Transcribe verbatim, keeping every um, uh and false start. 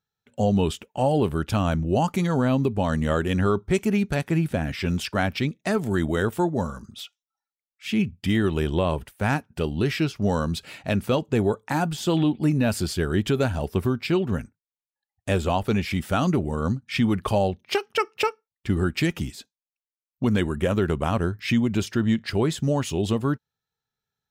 almost all of her time walking around the barnyard in her pickety-peckety fashion, scratching everywhere for worms. She dearly loved fat, delicious worms and felt they were absolutely necessary to the health of her children. As often as she found a worm, she would call "chuck, chuck, chuck" to her chickies. When they were gathered about her, she would distribute choice morsels of her